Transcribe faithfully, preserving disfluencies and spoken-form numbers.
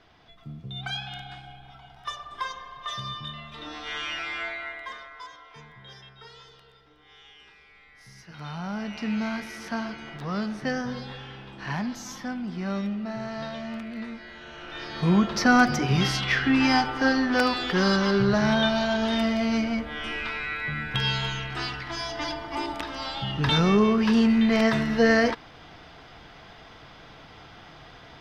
Sadmasak was a handsome young man who taught history at the local line. Though he never